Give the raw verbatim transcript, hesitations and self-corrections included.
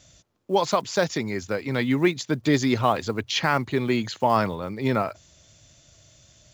what's upsetting is that, you know, you reach the dizzy heights of a Champions League final and, you know,